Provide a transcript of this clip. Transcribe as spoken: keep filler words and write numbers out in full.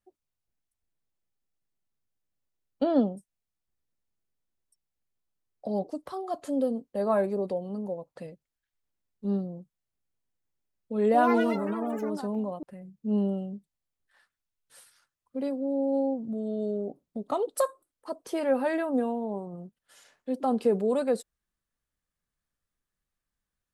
응. 어, 쿠팡 같은 데는 내가 알기로도 없는 것 같아. 음. 원량이 무난하고 좋은 것 같아. 음. 그리고 뭐, 뭐 깜짝 파티를 하려면 일단 걔 모르게